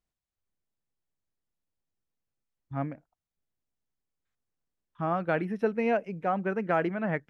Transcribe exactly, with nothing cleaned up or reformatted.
हम हाँ गाड़ी से चलते हैं, या एक काम करते हैं, गाड़ी में ना हेड